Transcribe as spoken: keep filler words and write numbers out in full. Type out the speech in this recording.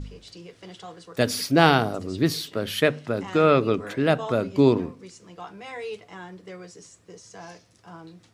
Dat snav, vispa, skeppa, gurgel, klappa, gurr.